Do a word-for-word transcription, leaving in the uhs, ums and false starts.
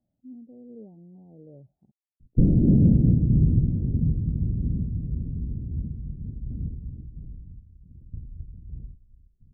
ไม่ได้เลี้ยงอะไรเลยค่ะ